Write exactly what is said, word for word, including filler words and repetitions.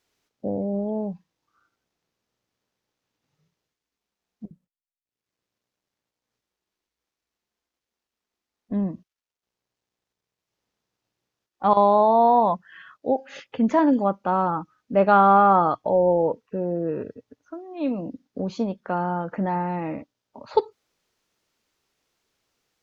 오. 음. 음. 어, 어, 괜찮은 것 같다. 내가, 어, 그, 손님 오시니까 그날, 어, 소